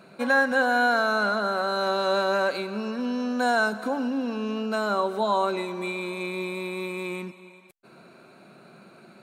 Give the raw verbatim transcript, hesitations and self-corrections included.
لنا إنا كنا ظالمين